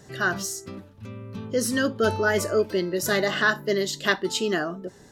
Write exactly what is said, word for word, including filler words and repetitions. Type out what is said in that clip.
cuffs. His notebook lies open beside a half-finished cappuccino.